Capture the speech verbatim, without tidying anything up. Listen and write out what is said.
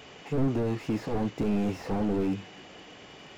He'll do his own thing his own way.